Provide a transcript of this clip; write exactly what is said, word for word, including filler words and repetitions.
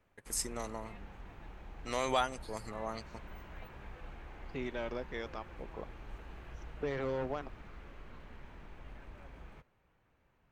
Es que si no, no, no banco, no banco. Sí, la verdad que yo tampoco. Pero bueno,